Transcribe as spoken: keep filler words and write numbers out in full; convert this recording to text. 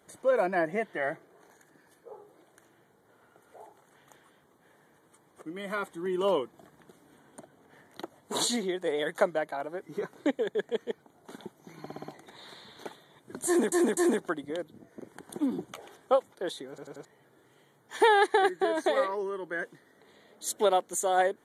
split on that hit there. We may have to reload. Did you hear the air come back out of it? Yeah. they're, they're, they're pretty good. Oh, there she was. We did swell a little bit. Split out the side.